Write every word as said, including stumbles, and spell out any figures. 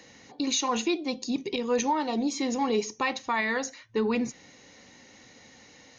Il change vite d'équipe et rejoint à la mi-saison les Spitfires de Winston.